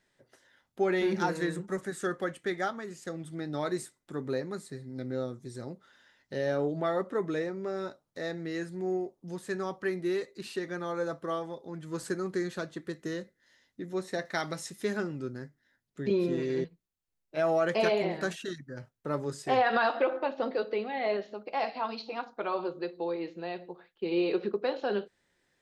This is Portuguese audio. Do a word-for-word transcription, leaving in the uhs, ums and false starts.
Porém, às vezes o Uhum. professor pode pegar, mas esse é um dos menores problemas, na minha visão. É, o maior problema é mesmo você não aprender e chega na hora da prova onde você não tem o chat G P T e você acaba se ferrando, né? Porque Sim. é a hora que a conta É. chega para É, você. a maior preocupação que eu tenho é essa. É, realmente tem as provas depois, né? Porque eu fico pensando.